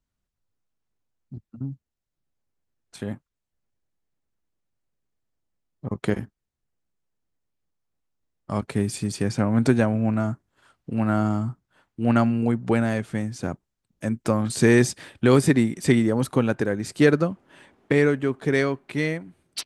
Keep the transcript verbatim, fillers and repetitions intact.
Ujú. Sí, ok, ok, sí, sí, hasta el momento llevamos una, una, una muy buena defensa. Entonces, luego seri- seguiríamos con lateral izquierdo, pero yo creo que